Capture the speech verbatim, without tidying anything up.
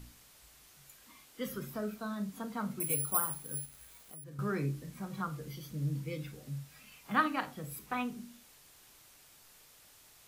This was so fun. Sometimes we did classes as a group, and sometimes it was just an individual. And I got to spank